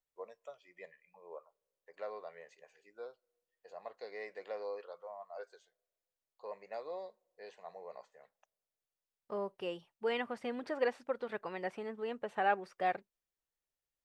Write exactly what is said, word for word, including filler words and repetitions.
conectan si tienen, y muy bueno. Teclado también, si necesitas esa marca, que hay teclado y ratón a veces combinado, es una muy buena opción. Ok, bueno, José, muchas gracias por tus recomendaciones. Voy a empezar a buscar